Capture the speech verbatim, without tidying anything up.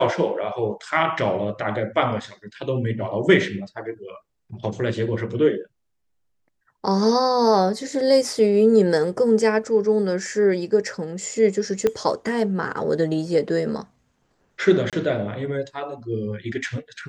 教授，然后他找了大概半个小时，他都没找到为什么他这个跑出来结果是不对的。哦，就是类似于你们更加注重的是一个程序，就是去跑代码，我的理解对吗？是的，是代码，因为它那个一个程程